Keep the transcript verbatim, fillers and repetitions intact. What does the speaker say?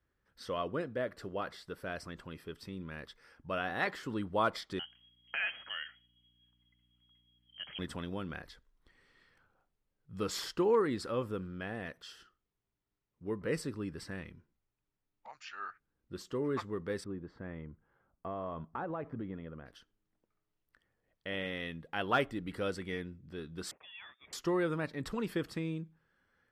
So I went back to watch the Fastlane twenty fifteen match, but I actually watched it twenty twenty-one match. The stories of the match were basically the same. I'm sure. The stories were basically the same. Um, I liked the beginning of the match. And I liked it because, again, the, the story of the match in twenty fifteen,